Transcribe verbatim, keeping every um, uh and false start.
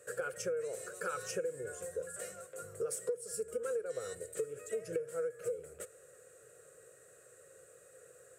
Carcere rock, carcere musica. La scorsa settimana eravamo con il pugile Hurricane.